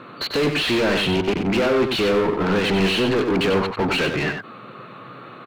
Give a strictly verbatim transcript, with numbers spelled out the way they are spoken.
Z tej przyjaźni Biały Kieł weźmie żywy udział w pogrzebie.